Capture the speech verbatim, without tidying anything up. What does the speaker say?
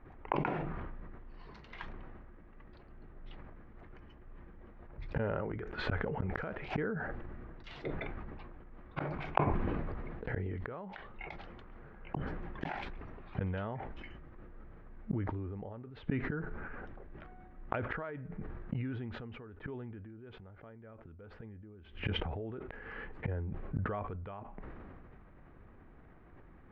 Uh, we get the second one cut here. There you go. And now we glue them onto the speaker. I've tried using some sort of tooling to do this, and I find out that the best thing to do is just to hold it and drop a dot